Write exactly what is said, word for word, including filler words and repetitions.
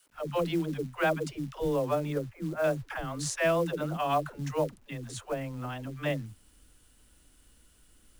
Her body, with the gravity pull of only a few earth pounds, sailed in an arc and dropped near the swaying line of men.